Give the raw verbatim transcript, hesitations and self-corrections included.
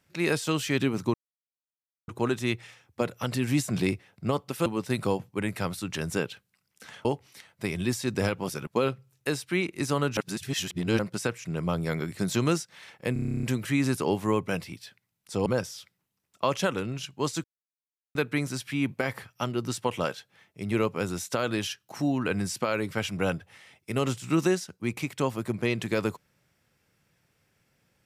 associated with good quality, but until recently, not the first we would think of when it comes to Gen Z. So, they enlisted the help of Z. Well, Esprit is on a journey to perception among younger consumers and to increase its overall brand heat. So, a mess. Our challenge was to that brings Esprit back under the spotlight in Europe as a stylish, cool and inspiring fashion brand. In order to do this, we kicked off a campaign together